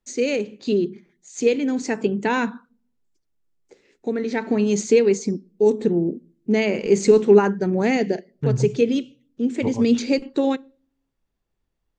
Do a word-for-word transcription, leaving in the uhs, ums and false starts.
ser que, se ele não se atentar, como ele já conheceu esse outro, né, esse outro lado da moeda, pode ser Uhum. que ele, infelizmente, retorne